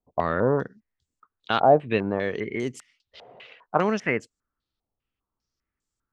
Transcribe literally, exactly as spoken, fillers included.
Are I I've been there. I it's I don't wanna say it's